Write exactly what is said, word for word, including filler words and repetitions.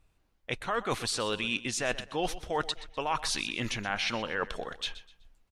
A cargo facility is at Gulfport Biloxi International Airport.